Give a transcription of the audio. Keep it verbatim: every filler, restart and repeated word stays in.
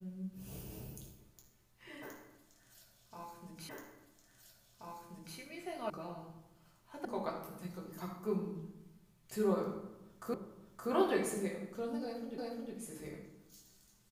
음. 아 근데 취, 아 근데 취미생활가 하는 것 같은 생각이 가끔 들어요. 그 그런 적 있으세요? 그런 생각이 해본 적 있으세요?